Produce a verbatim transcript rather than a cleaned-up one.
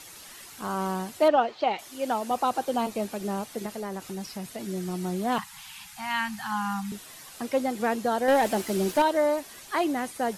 Ah, pero siya, you know, mapapatunayan ko 'yan 'pag na pinakilala ko na siya sa inyo mamaya. And, um, ang kanyang granddaughter at ang kanyang daughter ay nasa